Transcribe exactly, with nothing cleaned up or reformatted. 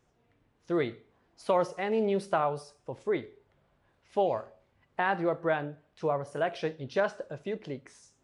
three. Source any new styles for free. four. Add your brand to our selection in just a few clicks.